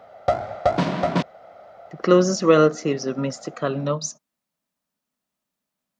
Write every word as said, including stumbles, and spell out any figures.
The closest relatives of Mister Kalinowski